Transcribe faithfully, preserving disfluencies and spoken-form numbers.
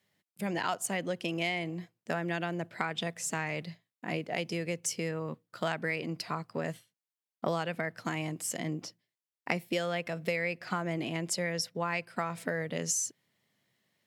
from the outside looking in, though I'm not on the project side, I, I do get to collaborate and talk with a lot of our clients. And I feel like a very common answer is why Crawford is